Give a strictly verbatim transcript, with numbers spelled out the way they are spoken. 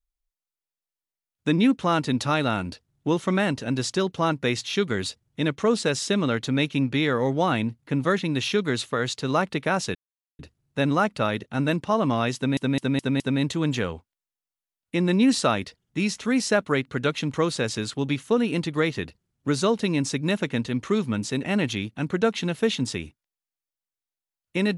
The new plant in Thailand will ferment and distill plant-based sugars in a process similar to making beer or wine, converting the sugars first to lactic acid, then lactide, and then polymerize them, them, them, them, them into N J O. In the new site, these three separate production processes will be fully integrated, resulting in significant improvements in energy and production efficiency. In